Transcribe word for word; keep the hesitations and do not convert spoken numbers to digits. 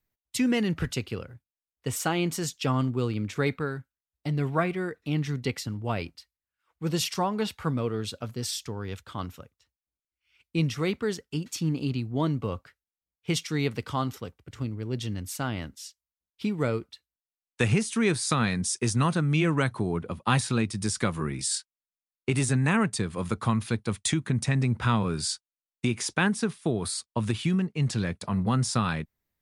Two men in particular, the scientist John William Draper and the writer Andrew Dixon White, were the strongest promoters of this story of conflict. In Draper's eighteen eighty-one book, History of the Conflict Between Religion and Science, he wrote, "The history of science is not a mere record of isolated discoveries. It is a narrative of the conflict of two contending powers, the expansive force of the human intellect on one side